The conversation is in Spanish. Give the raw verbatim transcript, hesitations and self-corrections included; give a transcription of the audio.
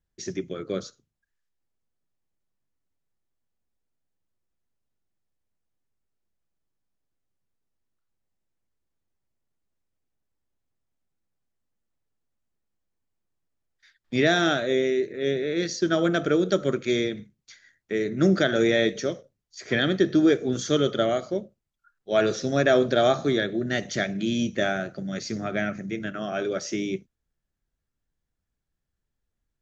ese tipo de cosas. Mirá, eh, eh, es una buena pregunta porque eh, nunca lo había hecho. Generalmente tuve un solo trabajo, o a lo sumo era un trabajo y alguna changuita, como decimos acá en Argentina, ¿no? Algo así.